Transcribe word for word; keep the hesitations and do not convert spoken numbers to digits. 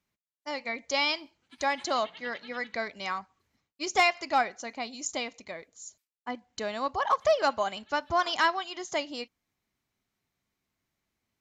There we go. Dan, don't talk. You're you're a goat now. You stay with the goats, okay? You stay with the goats. I don't know what Bonnie. Oh, there you are, Bonnie. But Bonnie, I want you to stay here.